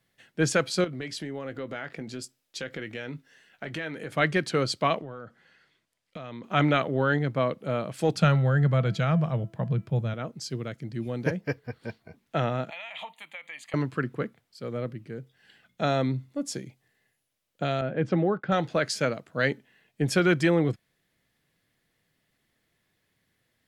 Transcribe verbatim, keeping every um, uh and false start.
This episode makes me want to go back and just check it again. Again, if I get to a spot where um, I'm not worrying about uh, full-time worrying about a job, I will probably pull that out and see what I can do one day. uh, and I hope that that day's coming pretty quick, so that'll be good. Um, let's see. Uh, it's a more complex setup, right? Instead of dealing with